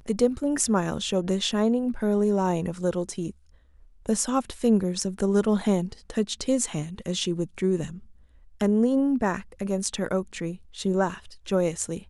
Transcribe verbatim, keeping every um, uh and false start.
The dimpling smile showed the shining pearly line of little teeth. The soft fingers of the little hand touched his hand as she withdrew them, and leaning back against her oak tree, she laughed joyously.